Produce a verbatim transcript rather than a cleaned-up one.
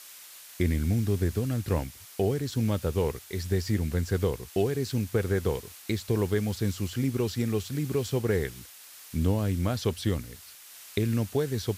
En el mundo de Donald Trump, o eres un matador, es decir, un vencedor, o eres un perdedor. Esto lo vemos en sus libros y en los libros sobre él. No hay más opciones. Él no puede soportar